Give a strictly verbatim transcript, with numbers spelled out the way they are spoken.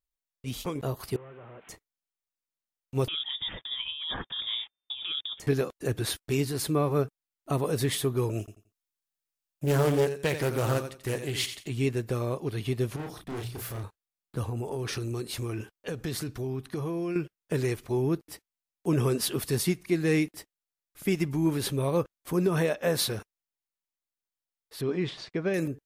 ich auch die hat. Muss etwas Beses machen, aber es ist so gegangen. Wir haben einen Bäcker gehabt, der echt jede da oder jede Woche durchgefahren. Da haben wir auch schon manchmal ein bisschen Brot geholt, ein Leibbrot, und haben es auf der Seite gelegt, wie die Buben es machen, von nachher essen. So ist es gewesen.